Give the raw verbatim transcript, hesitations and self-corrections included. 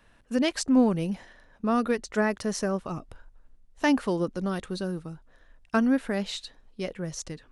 The next morning Margaret dragged herself up, thankful that the night was over, unrefreshed yet rested.